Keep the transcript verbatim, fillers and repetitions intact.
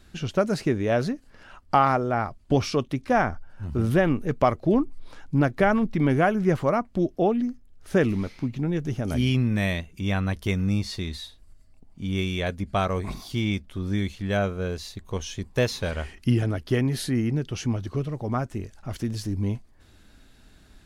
σωστά τα σχεδιάζει, αλλά ποσοτικά mm. δεν επαρκούν να κάνουν τη μεγάλη διαφορά που όλοι θέλουμε, που η κοινωνία έχει ανάγκη. Είναι οι ανακαινήσεις, η αντιπαροχή του δύο χιλιάδες είκοσι τέσσερα? Η ανακαίνιση είναι το σημαντικότερο κομμάτι αυτή τη στιγμή.